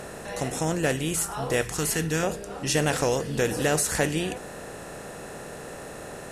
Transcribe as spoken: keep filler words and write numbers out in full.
Comprend la liste des procureurs généraux de l'Australie.